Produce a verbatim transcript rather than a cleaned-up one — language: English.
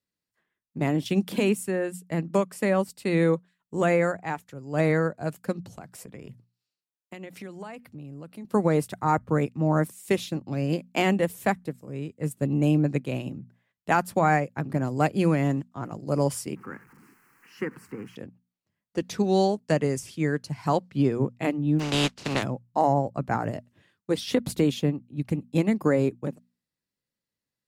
managing cases and book sales too, layer after layer of complexity. And if you're like me, looking for ways to operate more efficiently and effectively is the name of the game. That's why I'm going to let you in on a little secret. ShipStation, the tool that is here to help you, and you need to know all about it. With ShipStation, you can integrate with